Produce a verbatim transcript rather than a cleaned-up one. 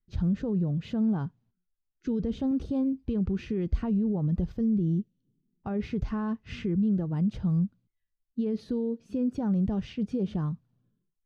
承受永生了。主的升天并不是他与我们的分离，而是他使命的完成。耶稣先降临到世界上，